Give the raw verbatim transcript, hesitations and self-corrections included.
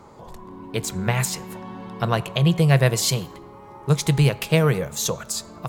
It's massive, unlike anything I've ever seen. Looks to be a carrier of sorts, a